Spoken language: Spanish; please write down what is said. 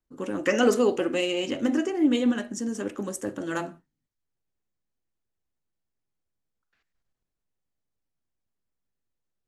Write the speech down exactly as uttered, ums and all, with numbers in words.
ocurre, aunque no los juego, pero me, me entretienen y me llama la atención de saber cómo está el panorama.